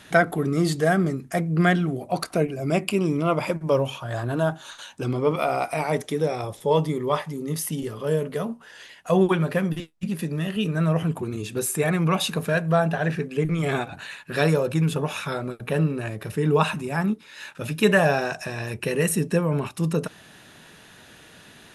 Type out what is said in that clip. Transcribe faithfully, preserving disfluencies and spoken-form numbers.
بتاع الكورنيش ده من اجمل واكتر الاماكن اللي انا بحب اروحها. يعني انا لما ببقى قاعد كده فاضي ولوحدي ونفسي اغير جو، اول مكان بيجي في دماغي ان انا اروح الكورنيش. بس يعني ما بروحش كافيهات بقى، انت عارف الدنيا غاليه، واكيد مش هروح مكان كافيه لوحدي يعني. ففي كده آه، كراسي بتبقى محطوطه